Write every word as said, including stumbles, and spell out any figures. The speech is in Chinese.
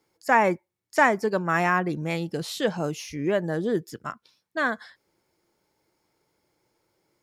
在在这个玛雅里面一个适合许愿的日子嘛。那